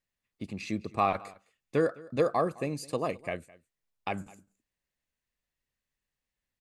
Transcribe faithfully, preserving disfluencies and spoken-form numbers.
He can shoot the puck. There, there are things to like. I've, I've